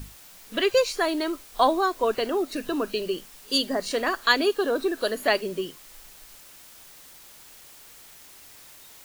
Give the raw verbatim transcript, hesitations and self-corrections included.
British సైన్యం ఔవా కోటను చుట్టుముట్టింది. ఈ ఘర్షణ అనేక రోజులు కొనసాగింది.